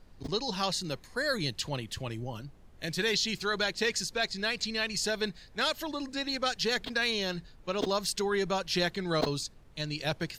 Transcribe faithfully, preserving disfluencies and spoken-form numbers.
Little House on the Prairie in twenty twenty-one. And today's She Throwback takes us back to nineteen ninety-seven, not for a little ditty about Jack and Diane, but a love story about Jack and Rose and the epic